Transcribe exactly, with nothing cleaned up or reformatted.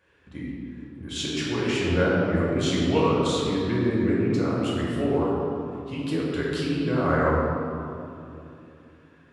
The situation that young as he was, he had been in many times before, he kept a keen eye on